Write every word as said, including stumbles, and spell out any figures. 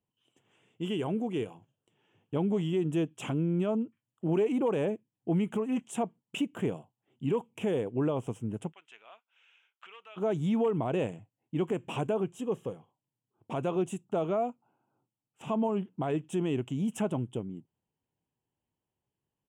이게 영국이에요. 영국 이게 이제 작년 올해 일월에 오미크론 일 차 피크요. 이렇게 올라갔었습니다. 첫 번째가. 그러다가 이월 말에 이렇게 바닥을 찍었어요. 바닥을 찍다가 삼월 말쯤에 이렇게 이 차 정점이